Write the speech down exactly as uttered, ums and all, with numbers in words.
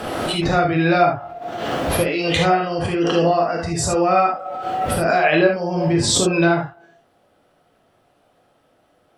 كتاب الله فإن كانوا في القراءة سواء فأعلمهم بالسنة